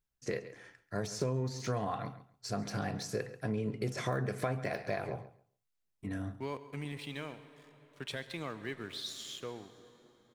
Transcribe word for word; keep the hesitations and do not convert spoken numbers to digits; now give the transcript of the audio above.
it are so strong sometimes that, I mean, it's hard to fight that battle, you know? Well, I mean, if you know, protecting our rivers is so